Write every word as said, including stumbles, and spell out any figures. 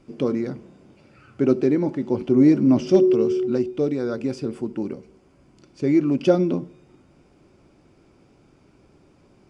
historia, pero tenemos que construir nosotros la historia de aquí hacia el futuro. Seguir luchando,